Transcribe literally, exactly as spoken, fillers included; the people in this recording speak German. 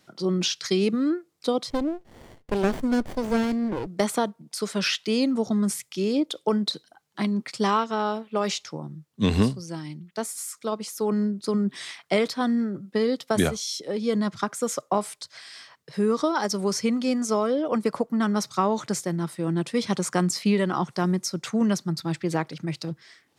so ein Streben dorthin, gelassener zu sein, besser zu verstehen, worum es geht und ein klarer Leuchtturm mhm. zu sein. Das ist, glaube ich, so ein, so ein Elternbild, was ja. ich hier in der Praxis oft höre, also wo es hingehen soll, und wir gucken dann, was braucht es denn dafür. Und natürlich hat es ganz viel dann auch damit zu tun, dass man zum Beispiel sagt, ich möchte